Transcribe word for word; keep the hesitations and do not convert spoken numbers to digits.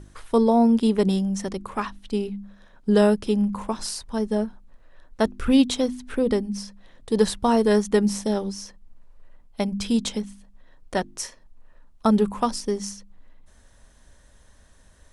For long evenings at the crafty, lurking cross-spider, that preacheth prudence to the spiders themselves, and teacheth that under crosses